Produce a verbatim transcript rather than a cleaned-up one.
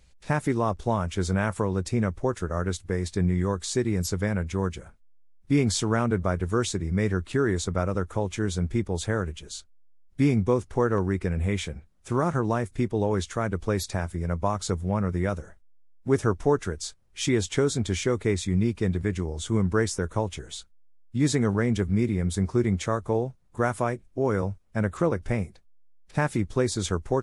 Haffy LaPlanche is an Afro-Latina portrait artist based in New York City and Savannah, Georgia. Being surrounded by diversity made her curious about other cultures and people's heritages. Being both Puerto Rican and Haitian, throughout her life people always tried to place Taffy in a box of one or the other. With her portraits, she has chosen to showcase unique individuals who embrace their cultures. Using a range of mediums including charcoal, graphite, oil, and acrylic paint, Taffy places her portrait